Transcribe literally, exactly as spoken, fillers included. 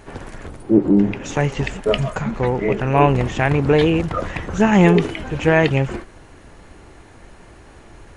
Mm-mm. Slice his fucking cockle with a long and shiny blade, 'cause I am the dragon.